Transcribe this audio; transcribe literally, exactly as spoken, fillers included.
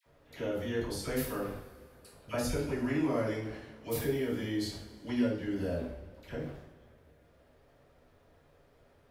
vehicle safer by simply relining. With any of these, we undo that, okay?